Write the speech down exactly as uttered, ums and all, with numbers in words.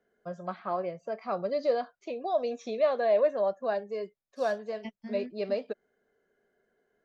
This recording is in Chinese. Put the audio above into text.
我们什么好脸色看，我们就觉得挺莫名其妙的诶，为什么突然间突然之间没也没